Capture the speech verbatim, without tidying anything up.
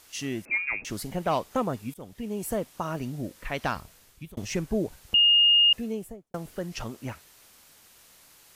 是首先看到大马羽总队内赛八零五开打，羽总宣布队内赛将分成两。